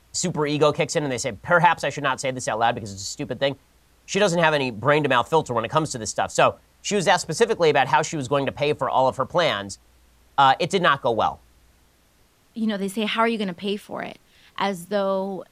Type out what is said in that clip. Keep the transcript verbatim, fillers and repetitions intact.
super ego kicks in and they say, perhaps I should not say this out loud because it's a stupid thing. She doesn't have any brain-to-mouth filter when it comes to this stuff. So she was asked specifically about how she was going to pay for all of her plans. Uh, it did not go well. You know, they say, how are you going to pay for it? As though